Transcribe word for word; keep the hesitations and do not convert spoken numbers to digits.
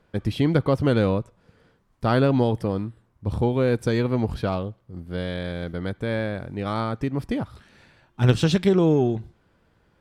תשעים דקות מלאות, טיילר מורטון, בחור צעיר ומוכשר, ובאמת נראה עתיד מבטיח. אני חושב שכאילו,